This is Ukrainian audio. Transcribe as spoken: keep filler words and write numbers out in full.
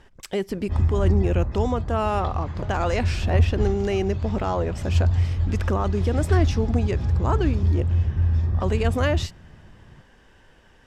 Я собі купила Нір Автомата, але я ще, ще в неї не пограла, я все ще відкладую. Я не знаю, чому я відкладую її, але я, знаєш,